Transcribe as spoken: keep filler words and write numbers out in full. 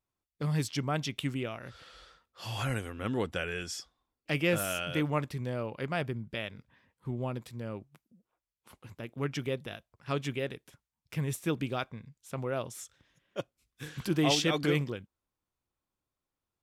Oh, his Jumanji Q V R. Oh, I don't even remember what that is. I guess uh, they wanted to know. It might have been Ben who wanted to know, like, where'd you get that? How'd you get it? Can it still be gotten somewhere else? Do they I'll, ship I'll to go, England?